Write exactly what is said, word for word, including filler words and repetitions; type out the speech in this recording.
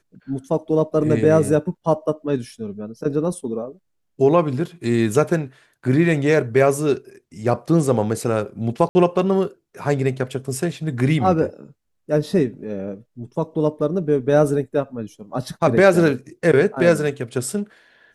Mutfak dolaplarında beyaz Ee, yapıp patlatmayı düşünüyorum yani. Sence nasıl olur abi? Olabilir. Ee, zaten gri rengi eğer beyazı yaptığın zaman mesela mutfak dolaplarını mı hangi renk yapacaktın sen? Şimdi gri Abi miydi? yani şey e, mutfak dolaplarını böyle beyaz renkte yapmayı düşünüyorum. Açık bir Ha renk beyaz yani. renk, evet beyaz Aynen. renk yapacaksın.